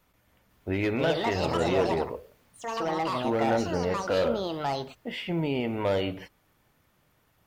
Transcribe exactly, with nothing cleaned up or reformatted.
D yemma-s ihedder yal iḍ. S wannamsen yeqqar: Acimi yemma-id?